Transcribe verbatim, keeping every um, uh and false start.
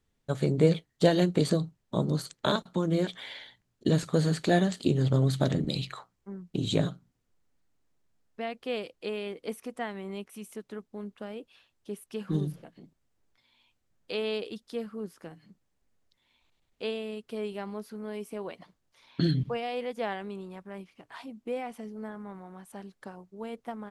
ofender, ya la empezó. Vamos a poner las cosas claras y nos vamos para el médico. Mm. Y ya. Vea que eh, es que también existe otro punto ahí, que es que Mm, juzgan. Eh, ¿y qué juzgan? Eh, que digamos uno dice, bueno, voy a ir a llevar a mi niña a planificar. Ay, vea, esa es una mamá más alcahueta,